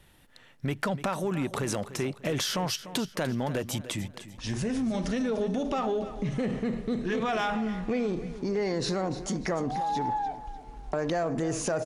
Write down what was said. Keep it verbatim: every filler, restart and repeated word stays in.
Mais quand Paro lui est présentée, elle change totalement d'attitude. Je vais vous montrer le robot Paro. Le voilà. Oui, il est gentil comme tout. Regardez ça.